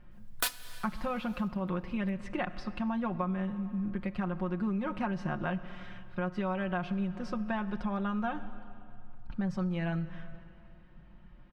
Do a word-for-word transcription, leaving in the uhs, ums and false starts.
aktör som kan ta då ett helhetsgrepp, så kan man jobba med, brukar kalla både gungor och karuseller, för att göra det där som inte är så välbetalande men som ger en